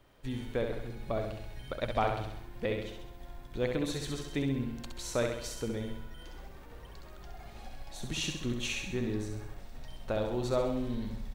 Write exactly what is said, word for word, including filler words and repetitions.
Vive, pega, bag. É bag, bag. Apesar que eu não sei se você tem Psychics também. Substitute, beleza. Tá, eu vou usar um...